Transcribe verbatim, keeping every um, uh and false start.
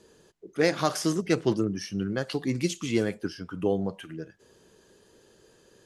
Ve haksızlık yapıldığını düşünürüm ya. Çok ilginç bir yemektir çünkü dolma türleri.